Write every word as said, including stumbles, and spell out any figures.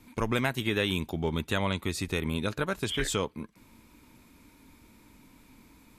problematiche da incubo, mettiamola in questi termini. D'altra parte spesso...